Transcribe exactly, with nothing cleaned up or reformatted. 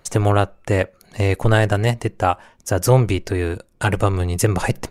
してもらって、えー、この間ね、出たザ・ゾンビというアルバムに全部入って